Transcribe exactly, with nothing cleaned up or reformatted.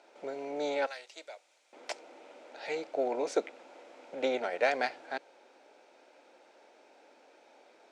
มึงมีอะไรที่แบบให้กูรู้สึกดีหน่อยได้ไหม